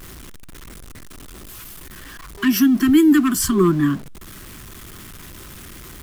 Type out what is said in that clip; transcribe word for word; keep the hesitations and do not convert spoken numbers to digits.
Ajuntament de Barcelona.